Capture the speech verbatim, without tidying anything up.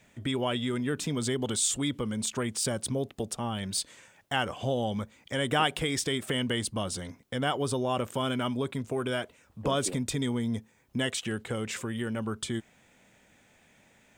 B Y U, and your team was able to sweep them in straight sets multiple times at home, and it got K-State fan base buzzing, and that was a lot of fun, and I'm looking forward to that buzz continuing next year, Coach, for year number two.